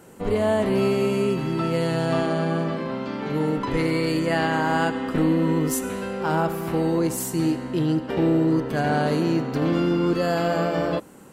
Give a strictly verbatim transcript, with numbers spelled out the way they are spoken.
Prea areia golpeia a cruz, a foice inculta e dura.